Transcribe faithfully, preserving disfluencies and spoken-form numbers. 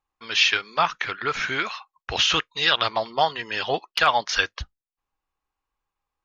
Monsieur Marc Le Fur, pour soutenir l'amendement numéro quarante-sept.